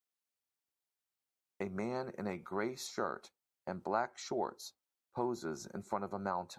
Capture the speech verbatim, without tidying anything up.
A man in a gray shirt and black shorts poses in front of a mountain.